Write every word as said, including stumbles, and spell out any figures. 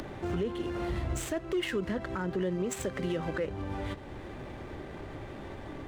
फुले के सत्य शोधक आंदोलन में सक्रिय हो गए।